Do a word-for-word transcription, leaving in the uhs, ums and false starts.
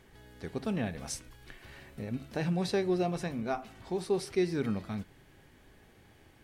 ということになります。えー、大変申し訳ございませんが、放送スケジュールの関係